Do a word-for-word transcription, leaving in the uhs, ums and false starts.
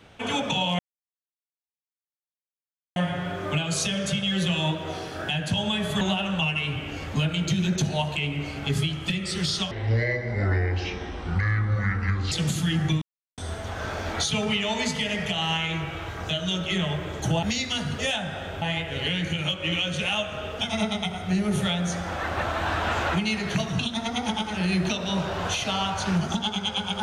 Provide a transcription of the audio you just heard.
I went to a bar when I was seventeen years old, and I told my friend a lot of money, let me do the talking. If he thinks there's something wrong with us, maybe we get some free booze. So we'd always get a guy that looked, you know, quiet. Me, my, yeah. I, I can help you guys out. Me and my friends. We need a couple, I need a couple shots and